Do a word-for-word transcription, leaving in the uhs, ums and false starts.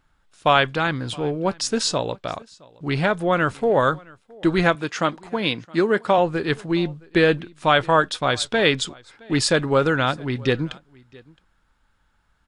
Five diamonds. Well, what's this all about? We have one or four. Do we have the trump queen? You'll recall that if we bid five hearts, five spades, we said whether or not we didn't